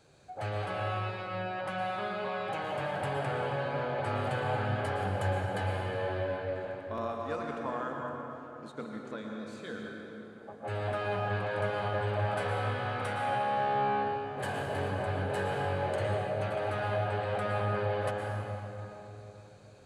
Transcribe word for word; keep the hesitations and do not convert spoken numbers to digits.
Uh, the other guitar is going to be playing this here.